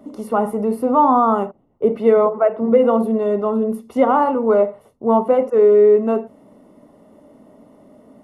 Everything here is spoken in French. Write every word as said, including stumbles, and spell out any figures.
qui sont assez décevants, hein. Et puis euh, on va tomber dans une, dans une spirale où, euh, où en fait euh, notre